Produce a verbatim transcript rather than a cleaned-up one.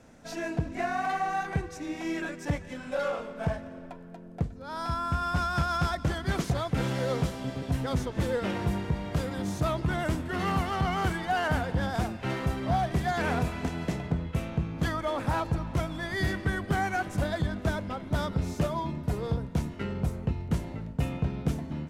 Shouldn't guarantee to take your love back. I give you something good, got some beer. Give you something good, yeah, yeah, oh yeah. You don't have to believe me when I tell you that my love is so good.